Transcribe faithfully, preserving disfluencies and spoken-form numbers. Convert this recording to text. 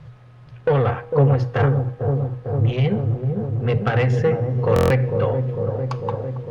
Hola, ¿cómo está? ¿Bien? Me parece correcto.